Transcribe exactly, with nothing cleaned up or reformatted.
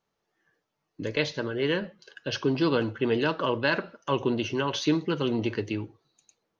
D'aquesta manera es conjuga en primer lloc el verb al condicional simple de l'indicatiu.